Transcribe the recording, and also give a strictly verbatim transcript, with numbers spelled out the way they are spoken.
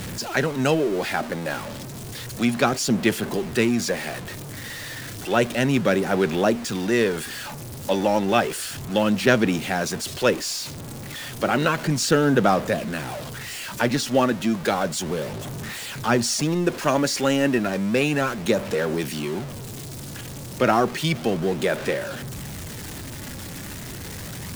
I don't know what will happen now. We've got some difficult days ahead. Like anybody, I would like to live a long life. Longevity has its place. But I'm not concerned about that now. I just want to do God's will. I've seen the promised land and I may not get there with you, but our people will get there.